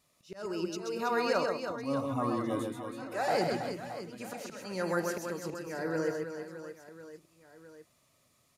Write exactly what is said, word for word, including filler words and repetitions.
Joey, Joey, how are you? Well, how are you guys? Good. Thank you for sharing your words. I really, really, really, really, really.